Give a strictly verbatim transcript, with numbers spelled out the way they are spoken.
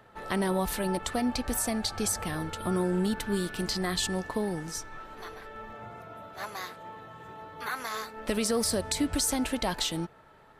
are now offering a twenty percent discount on all midweek international calls. Mama. Mama. Mama. There is also a two percent reduction